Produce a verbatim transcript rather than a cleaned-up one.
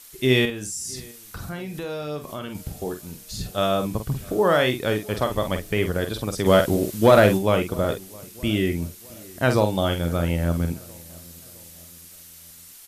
is kind of unimportant. Um, but before I, I, I talk about my favorite, I just want to say what, what I like about being as all nine as I am. And